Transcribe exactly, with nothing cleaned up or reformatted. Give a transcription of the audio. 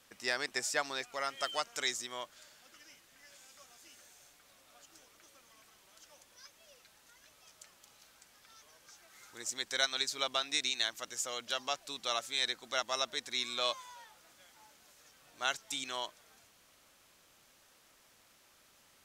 Effettivamente siamo nel quarantaquattresimo. Quindi si metteranno lì sulla bandierina. Infatti è stato già battuto. Alla fine recupera palla Petrillo. Martino